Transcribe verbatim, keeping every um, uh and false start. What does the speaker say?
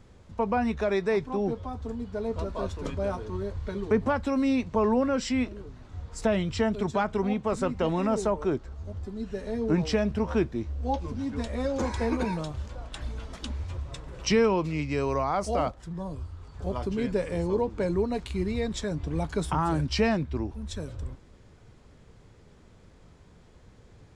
Pe banii care îi dai tu... Pe patru mii de lei plătește băiatul pe lună. Păi patru mii pe lună și stai în centru patru mii pe săptămână sau cât? opt mii de euro. În centru cât e? opt mii de euro pe lună. Ce opt mii de euro? Asta? opt, mă. opt mii de euro pe lună chirie în centru, la Căsuțeni. A, în centru? În centru.